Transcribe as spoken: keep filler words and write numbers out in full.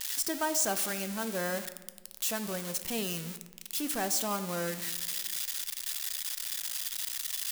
Stood by suffering and hunger, trembling with pain, he pressed onward.